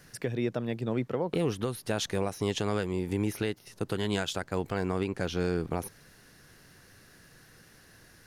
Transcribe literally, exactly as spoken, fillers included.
hry je tam nejaký nový prvok? Je už dosť ťažké vlastne niečo nové vymyslieť. Toto není až taká úplne novinka, že vlastne